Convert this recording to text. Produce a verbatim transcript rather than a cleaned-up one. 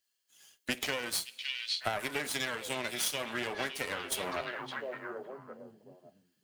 because uh, he lives in Arizona. His son Rio went to Arizona.